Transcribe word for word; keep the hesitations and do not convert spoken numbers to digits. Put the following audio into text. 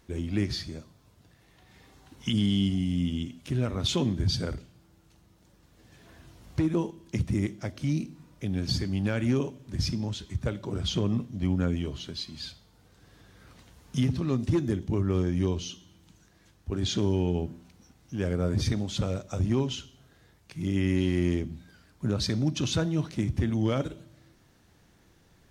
la Iglesia, y que es la razón de ser. Pero este, aquí en el seminario decimos está el corazón de una diócesis. Y esto lo entiende el pueblo de Dios. Por eso le agradecemos a, a Dios que, bueno, hace muchos años que este lugar